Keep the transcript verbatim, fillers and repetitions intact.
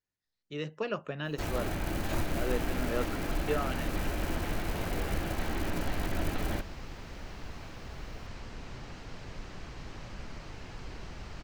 Y después los penales igual, a veces de otras cuestiones.